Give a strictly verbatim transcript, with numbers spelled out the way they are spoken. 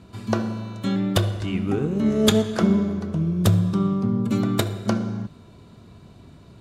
Tiba aku